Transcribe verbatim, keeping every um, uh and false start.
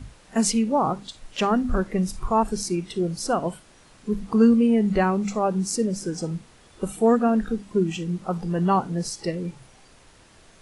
As he walked, John Perkins prophesied to himself, with gloomy and downtrodden cynicism, the foregone conclusion of the monotonous day.